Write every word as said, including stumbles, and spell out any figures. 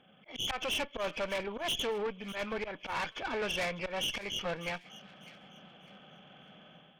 È stato sepolto nel Westwood Memorial Park a Los Angeles, California.